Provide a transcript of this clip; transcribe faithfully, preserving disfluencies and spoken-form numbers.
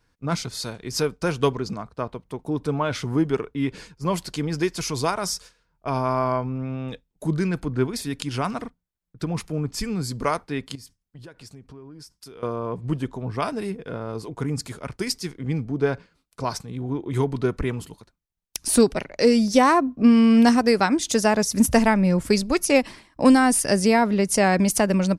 наше все. І це теж добрий знак. Та? Тобто, коли ти маєш вибір. І, знову ж таки, мені здається, що зараз, а, куди не подивись, в який жанр, ти можеш повноцінно зібрати якийсь якісний плейлист а, в будь-якому жанрі а, з українських артистів, і він буде класний, його буде приємно слухати. Супер. Я м, нагадую вам, що зараз в Інстаграмі і у Фейсбуці у нас з'являться місця, де можна